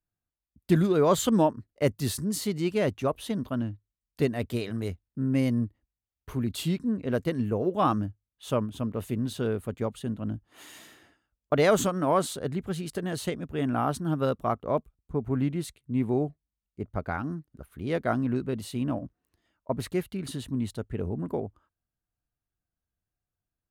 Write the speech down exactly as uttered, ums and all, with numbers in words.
Det lyder jo også som om, at det sådan set ikke er jobcentrene, den er gal med, men politikken eller den lovramme, som, som der findes for jobcentrene. Og det er jo sådan også, at lige præcis den her sag med Brian Larsen har været bragt op på politisk niveau et par gange, eller flere gange i løbet af de senere år. Og beskæftigelsesminister Peter Hummelgaard